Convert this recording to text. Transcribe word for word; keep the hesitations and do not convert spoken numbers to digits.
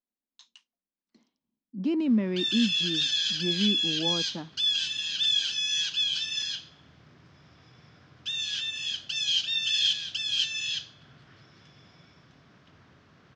Gịnị mere i ji yiri uwe ọcha?